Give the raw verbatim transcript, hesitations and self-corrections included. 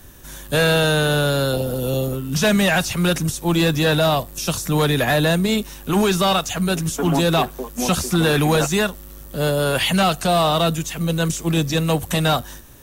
الجامعه تحملت المسؤوليه ديالها في شخص الولي العالمي، الوزاره تحملت المسؤوليه ديالها في شخص الوزير، حنا كراديو تحملنا المسؤوليه ديالنا وبقينا